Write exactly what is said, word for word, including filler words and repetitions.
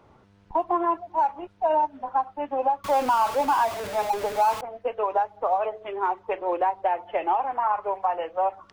خب من همه تبریک دارم به خاطر دولت مردم عزیزمون. دولت این که دولت شعارش این هست که دولت در کنار مردم و لذا